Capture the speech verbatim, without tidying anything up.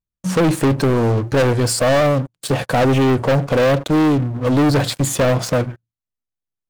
foi feito pra viver só cercado de concreto e luz artificial, sabe?